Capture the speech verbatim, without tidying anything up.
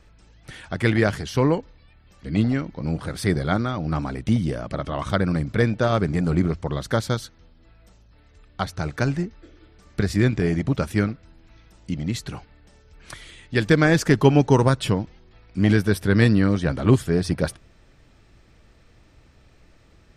Aquel viaje solo, de niño, con un jersey de lana, una maletilla para trabajar en una imprenta, vendiendo libros por las casas, hasta alcalde, presidente de Diputación y ministro. Y el tema es que, como Corbacho, miles de extremeños y andaluces y castellanos